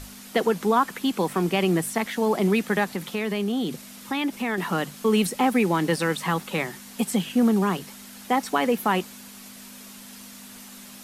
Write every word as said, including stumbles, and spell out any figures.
that would block people from getting the sexual and reproductive care they need. Planned Parenthood believes everyone deserves health care. It's a human right. That's why they fight